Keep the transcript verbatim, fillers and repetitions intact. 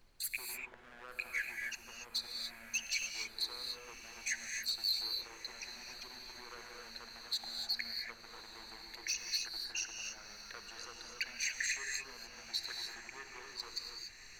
Także za tą część sierpnia do dwudziestego drugiego, za